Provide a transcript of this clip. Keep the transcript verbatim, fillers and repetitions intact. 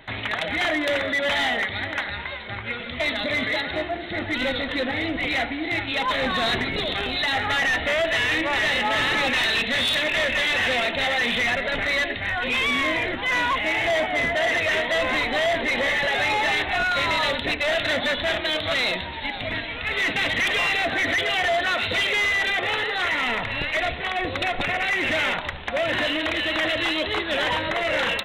Diario Liberal. Enfrentarse y profesionales y abrir y apoyar la maratona internacional. Gestión de Paco acaba de llegar también. Se está llegando, llegó, llegó a la venta en el anfiteatro José Fernández. Ahí está, señoras y señores, la primera bola. El aplauso para ella. Pues el numerito que le digo, tiene la ganadora.